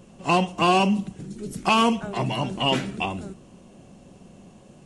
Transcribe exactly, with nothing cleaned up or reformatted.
Um, um, um, um, um, um, um.